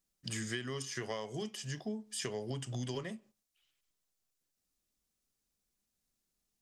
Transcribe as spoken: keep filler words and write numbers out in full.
Du vélo sur euh, route, du coup? Sur route goudronnée?